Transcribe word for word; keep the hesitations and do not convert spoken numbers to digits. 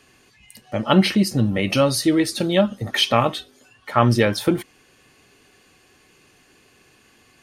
Beim anschließenden Major-Series-Turnier in Gstaad kam sie als Fünfte